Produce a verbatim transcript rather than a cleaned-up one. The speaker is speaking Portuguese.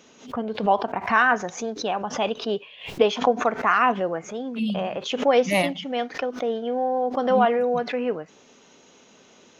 quando tu volta pra casa, assim, que é uma série que deixa confortável, assim, é, é tipo esse é. sentimento que eu tenho quando eu olho o One Tree Hill.